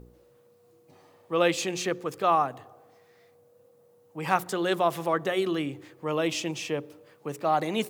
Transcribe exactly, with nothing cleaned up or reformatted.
relationship with God. We have to live off of our daily relationship with God. Anything